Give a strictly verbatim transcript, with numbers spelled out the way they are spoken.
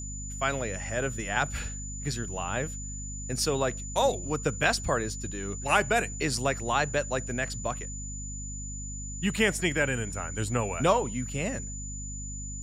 finally ahead of the app because you're live. And so like, oh, what the best part is to do live betting is like live bet like the next bucket. You can't sneak that in in time. There's no way. No, you can.